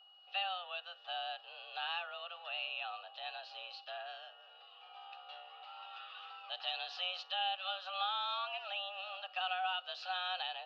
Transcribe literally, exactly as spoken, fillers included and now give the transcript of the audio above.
Filled with a thud, and I rode away on the Tennessee Stud. The Tennessee Stud was long and lean, the color of the sun, and it